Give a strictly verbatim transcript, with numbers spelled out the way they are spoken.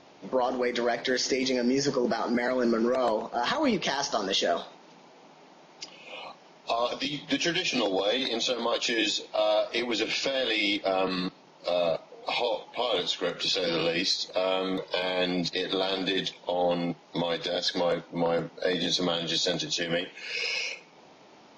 Broadway director staging a musical about Marilyn Monroe. Uh, how were you cast on the show? Uh, the, the traditional way, in so much as uh, it was a fairly um, uh, hot pilot script, to say the least, um, and it landed on my desk. My, my agents and managers sent it to me.